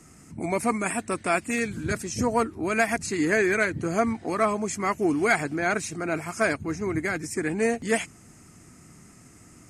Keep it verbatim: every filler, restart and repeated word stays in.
وما فما حتى تعطيل لا في الشغل ولا حتى شيء. هذه راهي تهم وراها مش معقول. واحد ما يعرفش من الحقائق وشنو اللي قاعد يصير هنا يحكي